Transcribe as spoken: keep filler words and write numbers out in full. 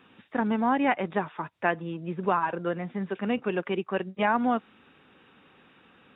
La nostra memoria è già fatta di, di sguardo, nel senso che noi quello che ricordiamo